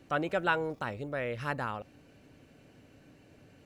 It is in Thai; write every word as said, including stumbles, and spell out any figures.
ตอนนี้กำลังไต่ขึ้นไปห้าดาวแล้ว